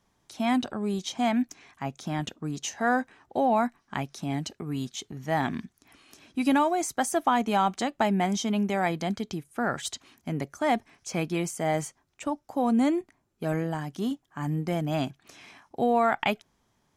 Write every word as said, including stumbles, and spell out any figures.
can't reach him, I can't reach her, or I can't reach them. You can always specify the object by mentioning their identity first. In the clip, Jaegil says, 초코는 연락이 안 되네. Or I